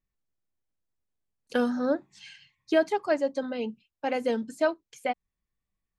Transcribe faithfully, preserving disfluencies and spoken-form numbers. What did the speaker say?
Aham. E outra coisa também, por exemplo, se eu quiser